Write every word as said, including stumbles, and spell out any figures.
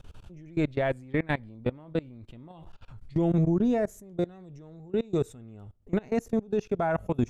اینجوری جزیره نگیم، به ما بگیم که ما جمهوری هستیم به نام جمهوری یاسونیا. اینا اسمی بودش که برای خودشون